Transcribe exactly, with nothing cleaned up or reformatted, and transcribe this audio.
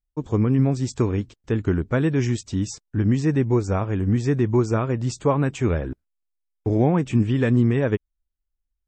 D'autres monuments historiques, tels que le Palais de Justice, le Musée des Beaux-Arts et le Musée des Beaux-Arts et d'Histoire naturelle. Rouen est une ville animée avec